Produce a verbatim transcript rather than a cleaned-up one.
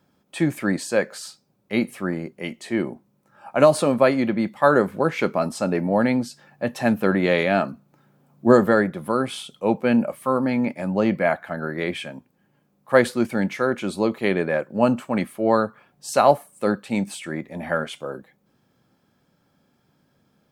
two three six, eight three eight two. I'd also invite you to be part of worship on Sunday mornings at ten thirty a.m. We're a very diverse, open, affirming, and laid-back congregation. Christ Lutheran Church is located at one twenty-four South thirteenth Street in Harrisburg.